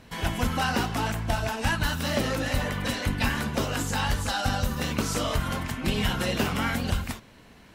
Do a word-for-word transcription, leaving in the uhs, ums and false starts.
La fuerza, la pasta, la ganas de verte, el canto, la salsa, la luz de mis ojos, mía de la manga.